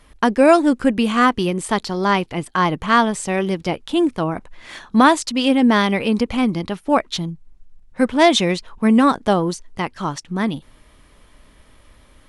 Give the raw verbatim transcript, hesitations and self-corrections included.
A girl who could be happy in such a life as Ida Palliser lived at Kingthorpe must be in a manner independent of fortune. Her pleasures were not those that cost money.